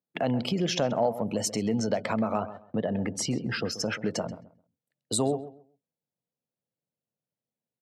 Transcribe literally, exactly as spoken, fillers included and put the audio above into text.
einen Kieselstein auf und lässt die Linse der Kamera mit einem gezielten Schuss zersplittern. So